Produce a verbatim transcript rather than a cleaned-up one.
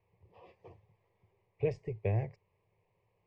Plastic bags